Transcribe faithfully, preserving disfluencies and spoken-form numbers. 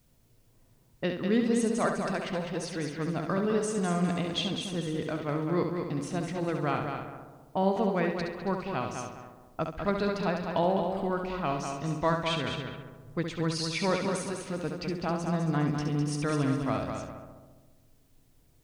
It revisits architectural history from the earliest known ancient city of Uruk in central Iraq, all the way to Cork House, a prototype all-cork house in Berkshire, which was shortlisted for the two thousand nineteen Sterling Prize.